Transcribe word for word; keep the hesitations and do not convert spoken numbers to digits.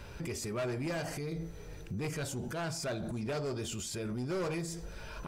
que se va de viaje, deja su casa al cuidado de sus servidores,